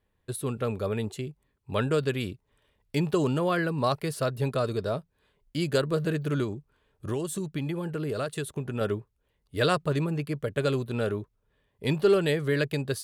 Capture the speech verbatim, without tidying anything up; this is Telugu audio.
స్తుంటాం గమనించి మండోదరి ఇంత ఉన్నవాళ్ళం మాకే సాధ్యం కాదుగదా ఈ గర్భదరిద్రులు రోజూ పిండివంటలు ఎలా చేసుకుంటున్నారు ఎలా పదిమందికి పెట్టగలుగుతున్నారు ఇంతలోనే వీళ్ళకింత.